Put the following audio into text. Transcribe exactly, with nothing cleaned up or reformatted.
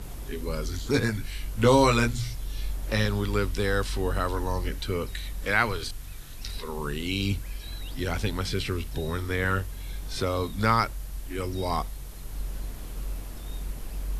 it was, in New Orleans, and we lived there for however long it took. And I was three. You know, I think my sister was born there, so not a lot